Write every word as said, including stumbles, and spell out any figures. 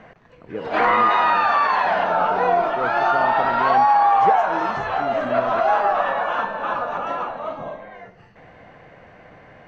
We have a George Fasson coming in. Just released.